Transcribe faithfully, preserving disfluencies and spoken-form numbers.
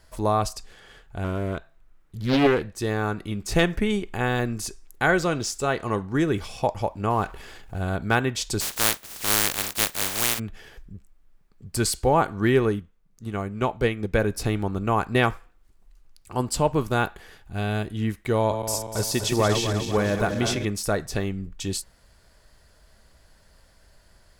last uh, year down in Tempe, and Arizona State on a really hot, hot night uh, managed to scrape through and get a win despite really, you know, not being the better team on the night. Now, on top of that, uh, you've got oh, a situation where that Michigan State team just